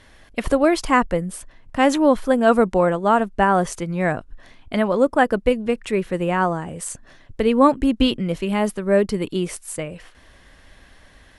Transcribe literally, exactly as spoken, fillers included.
If the worst happens, Kaiser will fling overboard a lot of ballast in Europe, and it will look like a big victory for the Allies, but he won't be beaten if he has the road to the east safe.